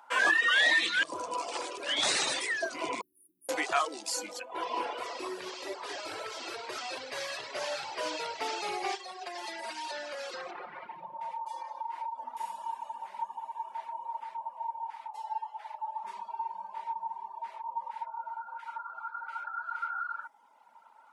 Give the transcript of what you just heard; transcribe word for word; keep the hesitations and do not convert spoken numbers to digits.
The owl season.